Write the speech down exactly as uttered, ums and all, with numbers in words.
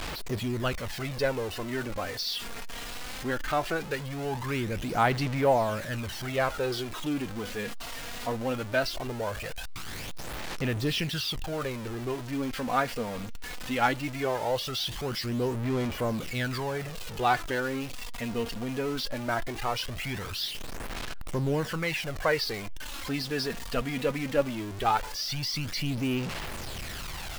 if you would like a free demo from your device. We are confident that you will agree that the I D V R and the free app that is included with it are one of the best on the market. In addition to supporting the remote viewing from iPhone, the I D V R also supports remote viewing from Android, BlackBerry, and both Windows and Macintosh computers. For more information and pricing, please visit w w w dot c c t v